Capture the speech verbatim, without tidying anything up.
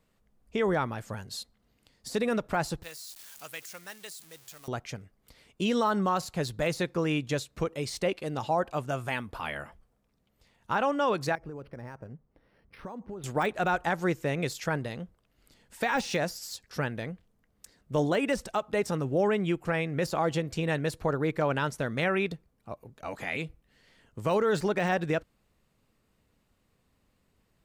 Here we are, my friends, sitting on the precipice of a tremendous midterm election. Elon Musk has basically just put a stake in the heart of the vampire. I don't know exactly what's going to happen. Trump was right about everything is trending. Fascists trending. The latest updates on the war in Ukraine. Miss Argentina and Miss Puerto Rico announced they're married. Oh, okay. Voters look ahead to the up.